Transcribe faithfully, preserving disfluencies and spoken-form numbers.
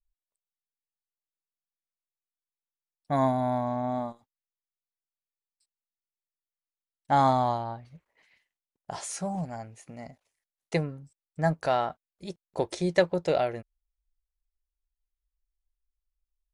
ああ、ああ、あ、そうなんですね。でも、なんか、一個聞いたことある